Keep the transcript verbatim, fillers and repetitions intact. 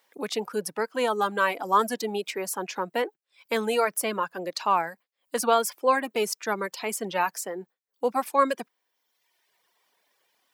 which includes Berklee alumni Alonzo Demetrius on trumpet and Lior Tsemak on guitar, as well as Florida-based drummer Tyson Jackson, will perform at the